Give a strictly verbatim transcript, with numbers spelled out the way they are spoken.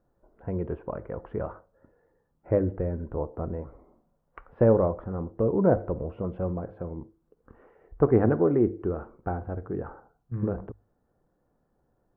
hengitysvaikeuksia helteen tuota, niin, seurauksena, mutta tuo unettomuus on se, on, se on, tokihan ne voi liittyä päänsärky ja mm. unettomuus.